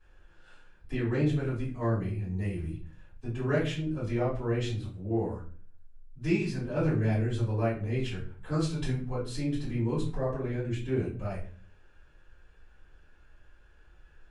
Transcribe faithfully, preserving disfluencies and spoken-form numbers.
the arrangement of the Army and Navy, the direction of the operations of war. These and other matters of a like nature constitute what seems to be most properly understood by